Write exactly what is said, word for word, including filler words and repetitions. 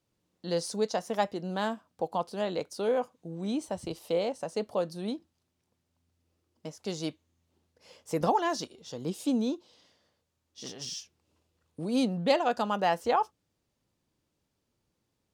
le switch assez rapidement pour continuer la lecture. Oui, ça s'est fait, ça s'est produit. Mais ce que j'ai... C'est drôle, hein? J'ai... Je l'ai fini. Je... Je... Oui, une belle recommandation.